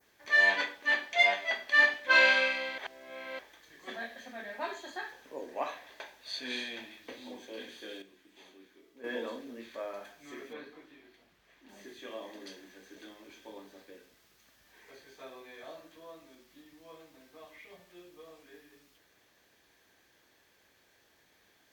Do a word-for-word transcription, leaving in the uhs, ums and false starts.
Oh, va. C'est... Bon, ça risque mais non, on n'est pas... C'est sur un, ça c'est bien, je sais pas comment ça s'appelle. Parce que ça donnait Antoine, Pivoine, marchand de balai.